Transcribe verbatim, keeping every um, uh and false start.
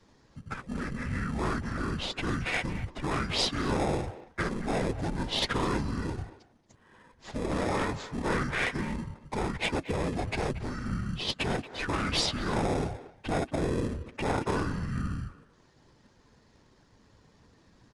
Community radio station three C R in Melbourne, Australia. For more information, go to w w w dot three c r dot org dot a u.